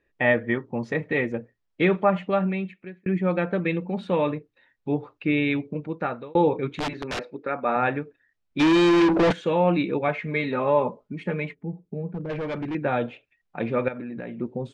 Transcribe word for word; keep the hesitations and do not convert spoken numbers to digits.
É, viu? Com certeza. Eu particularmente prefiro jogar também no console, porque o computador eu utilizo mais para o trabalho e o console eu acho melhor justamente por conta da jogabilidade. A jogabilidade do console